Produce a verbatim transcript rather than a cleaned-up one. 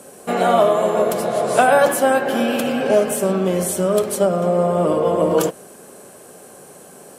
A turkey and some mistletoe.